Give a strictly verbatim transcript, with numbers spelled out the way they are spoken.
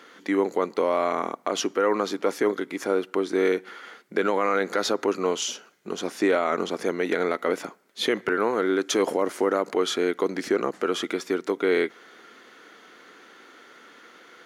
en cuanto a, a superar una situación que quizá después de, de no ganar en casa pues nos, nos hacía nos hacía mella en la cabeza. Siempre, ¿no? El hecho de jugar fuera pues eh, condiciona, pero sí que es cierto que